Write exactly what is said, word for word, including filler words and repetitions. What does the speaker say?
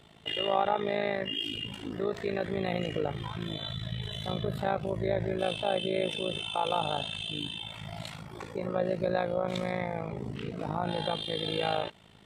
दोबारा में दो तीन आदमी नहीं निकला। हमको छाप हो गया कि लगता है कि कुछ काला है। तीन बजे के लगभग में बाहर निकाल फेंक दिया।